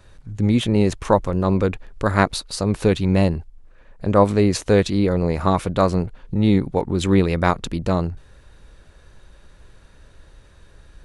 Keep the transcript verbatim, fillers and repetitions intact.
The mutineers proper numbered perhaps some thirty men, and of these thirty only half a dozen knew what was really about to be done.